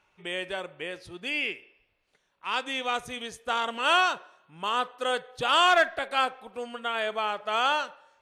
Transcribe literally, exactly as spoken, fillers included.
બે હજાર બે સુધી આદિવાસી વિસ્તારમાં માત્ર ચાર ટકા કુટુંબના એવા હતા